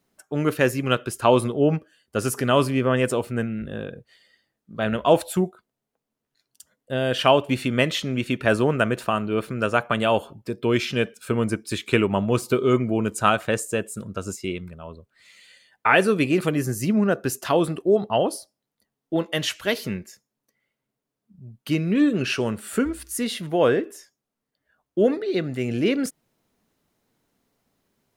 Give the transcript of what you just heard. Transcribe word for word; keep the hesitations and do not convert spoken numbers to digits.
ungefähr siebenhundert bis tausend Ohm. Das ist genauso, wie wenn man jetzt auf einen, äh, bei einem Aufzug äh, schaut, wie viele Menschen, wie viele Personen da mitfahren dürfen. Da sagt man ja auch, der Durchschnitt fünfundsiebzig Kilo. Man musste irgendwo eine Zahl festsetzen und das ist hier eben genauso. Also, wir gehen von diesen siebenhundert bis tausend Ohm aus und entsprechend genügen schon fünfzig Volt, um eben den Lebens